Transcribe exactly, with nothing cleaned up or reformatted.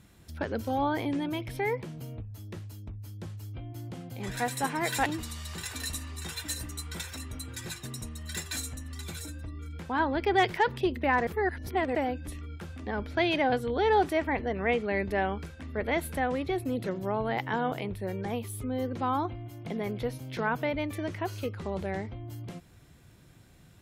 Let's put the bowl in the mixer and press the heart button. Wow, look at that cupcake batter. Perfect. Now Play-Doh is a little different than regular dough. For this dough, we just need to roll it out into a nice smooth ball and then just drop it into the cupcake holder.